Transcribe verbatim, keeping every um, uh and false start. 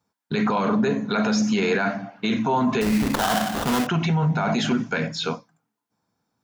Le corde, la tastiera, il ponte e il pick-up sono tutti montati sul pezzo.